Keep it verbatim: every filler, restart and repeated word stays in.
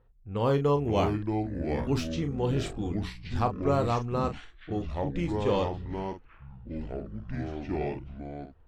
নয় নং ওয়ার্ড, পশ্চিম মহেশপুর, ঝাপড়া রামনাথ ও কুটিরচর।